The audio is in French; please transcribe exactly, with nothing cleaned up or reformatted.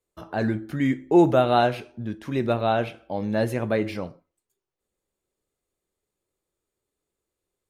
a le plus haut barrage de tous les barrages en Azerbaïdjan.